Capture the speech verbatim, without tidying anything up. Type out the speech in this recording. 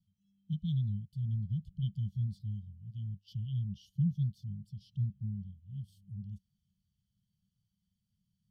Ob ihr den aktuellen Rückblick auf unsere Radio-Challenge fünfundzwanzig Stunden live und